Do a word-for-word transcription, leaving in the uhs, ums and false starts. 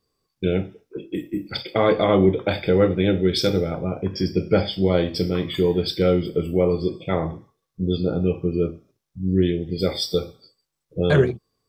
You know, it, it, I, I would echo everything everybody said about that. It is the best way to make sure this goes as well as it can and doesn't end up as a real disaster. Um, Eric,